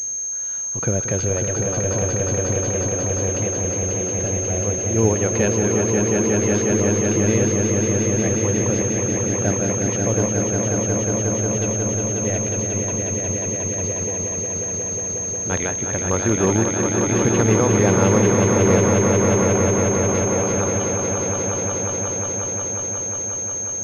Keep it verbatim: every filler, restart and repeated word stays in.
A következő egy jó, hogy a kezdő megmondjuk az embernek is adott, meglátjuk ebben az ő dolguk, és hogyha még Angliánál vagyunk, akkor